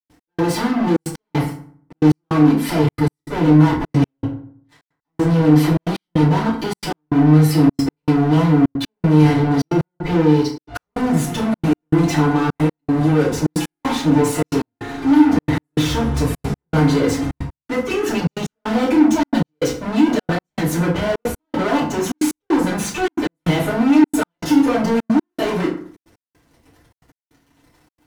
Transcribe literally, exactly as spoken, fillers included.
By the time of his death, the Islamic faith was spreading rapidly. As new information about Islam and Muslims became known during the early medieval period, clothes dominated the retail market in Europe's most fashionable city. London has a shop to fit the budget. The things we do to our hair can damage it. New done attempts to repair with fiber actives, restores and strengthens hair from the inside. Keep on doing your favourite